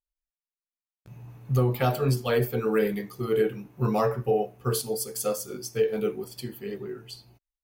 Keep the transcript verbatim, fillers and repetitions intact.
Though Catherine's life and reign included remarkable personal successes, they ended with two failures.